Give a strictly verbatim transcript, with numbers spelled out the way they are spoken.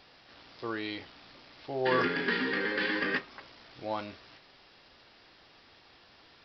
three, four, one.